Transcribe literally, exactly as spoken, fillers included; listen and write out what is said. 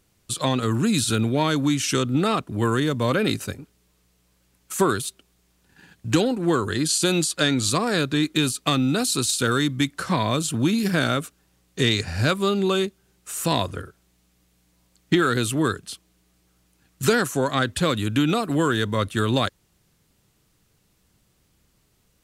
on a reason why we should not worry about anything. First, don't worry, since anxiety is unnecessary because we have a heavenly Father. Here are his words. Therefore, I tell you, do not worry about your life.